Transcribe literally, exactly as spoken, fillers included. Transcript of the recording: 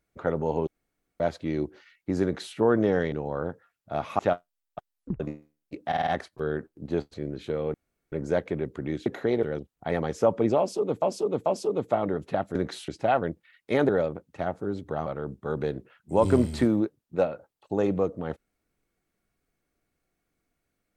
incredible host rescue. He's an extraordinary entrepreneur, a hospitality expert, just in the show, an executive producer, creator as I am myself, but he's also the also the also the founder of Taffer's Tavern and of Taffer's Brown Butter Bourbon. Welcome mm. to the playbook, my friend.